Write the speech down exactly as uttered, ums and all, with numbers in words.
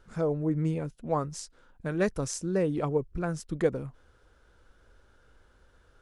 home with me at once, and let us lay our plans together.